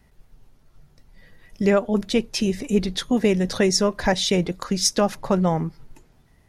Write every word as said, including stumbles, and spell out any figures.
Leur objectif est de trouver le trésor caché de Christophe Colomb.